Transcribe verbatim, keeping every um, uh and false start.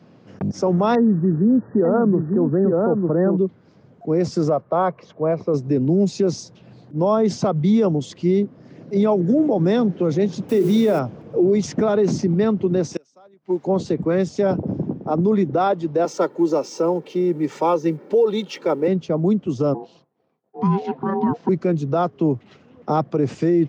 São mais de vinte anos que eu venho sofrendo com esses ataques, com essas denúncias. Nós sabíamos que, em algum momento, a gente teria o esclarecimento necessário e, por consequência, a nulidade dessa acusação que me fazem politicamente há muitos anos. Desde quando eu fui candidato a prefeito